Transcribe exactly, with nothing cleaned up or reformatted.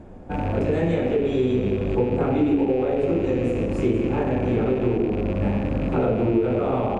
เพราะฉะนั้นเนี่ยจะมีผมทำวิดีโอไว้ชุดหนึ่งสี่สิบห้านาทีเราดูนะถ้าเราดูแล้วก็